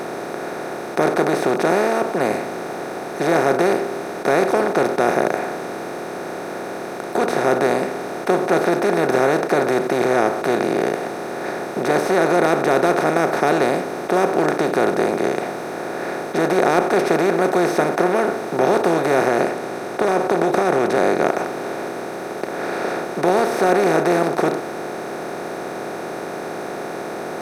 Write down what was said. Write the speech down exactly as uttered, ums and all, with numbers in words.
पर कभी सोचा है आपने, यह हदें तय कौन करता है? कुछ हदें तो प्रकृति निर्धारित कर देती है आपके लिए। जैसे अगर आप ज़्यादा खाना खा लें तो आप उल्टी कर देंगे। यदि आपके शरीर में कोई संक्रमण बहुत हो गया है तो आपको बुखार हो जाएगा। बहुत सारी हदें हम खुद